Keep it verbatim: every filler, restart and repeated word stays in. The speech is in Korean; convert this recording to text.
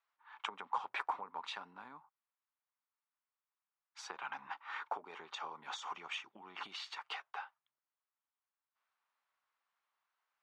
종종 커피콩을 먹지 않나요? 세라는 고개를 저으며 소리 없이 울기 시작했다.